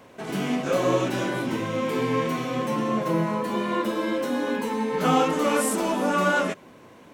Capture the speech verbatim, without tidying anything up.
qui donne vie. Notre Sauveur